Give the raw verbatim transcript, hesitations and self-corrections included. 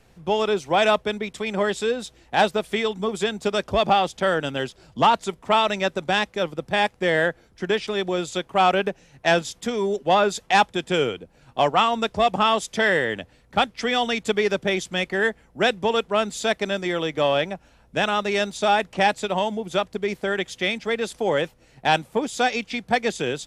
Bullet is right up in between horses as the field moves into the clubhouse turn, and there's lots of crowding at the back of the pack there. Traditionally it was uh, crowded, as too was Aptitude. Around the clubhouse turn, Country Only to be the pacemaker. Red Bullet runs second in the early going. Then on the inside, Cats at Home moves up to be third. Exchange Rate is fourth. And Fusaichi Pegasus